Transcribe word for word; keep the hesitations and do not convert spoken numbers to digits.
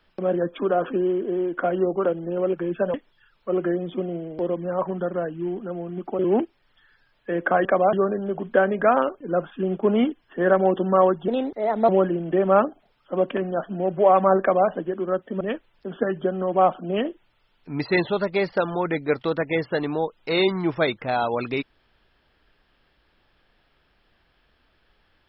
mari'achuudhaaf kaayyoo godhannee walgahii sana walgahiin sun Oromiyaa hundarraayyuu namoonni qoyuu kaayi qabaa. Yoon inni guddaan egaa labsiin kun seera mootummaa wajjin amma waliin deema. Saba keenyaaf immoo bu'aa maal qabaa isa jedhu irratti malee ibsa ejjennoo baafnee. Miseensota keessa immoo deeggartoota keessan immoo eenyu fa'i ka walgahii?